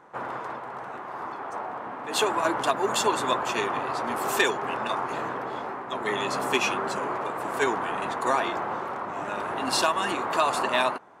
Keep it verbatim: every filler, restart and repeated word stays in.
It sort of opens up all sorts of opportunities. I mean, for filming, not, not really as a fishing tool, but for filming it's great. Uh, in the summer you can cast it out